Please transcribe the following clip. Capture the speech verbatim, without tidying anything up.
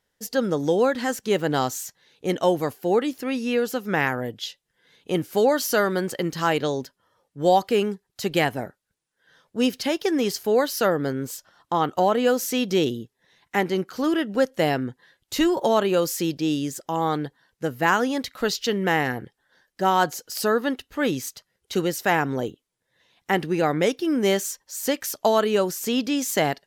wisdom the Lord has given us in over forty-three years of marriage, in four sermons entitled Walking Together. We've taken these four sermons on audio C D and included with them two audio C Ds on the valiant Christian man, God's servant priest to his family. And we are making this six audio C D set